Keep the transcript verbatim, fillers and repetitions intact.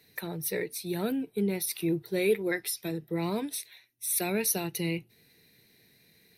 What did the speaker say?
Concerts Young Ionescu played works by Brahms, Sarasate.